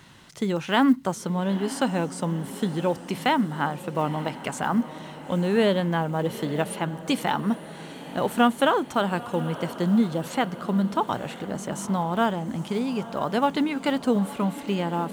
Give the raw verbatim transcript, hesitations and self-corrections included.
tioårsränta så var den ju så hög som fyra komma åttiofem här för bara någon vecka sedan. Och nu är den närmare fyra komma femtiofem. Och framförallt har det här kommit efter nya Fed-kommentarer skulle jag säga, snarare än, än kriget då. Det har varit en mjukare ton från flera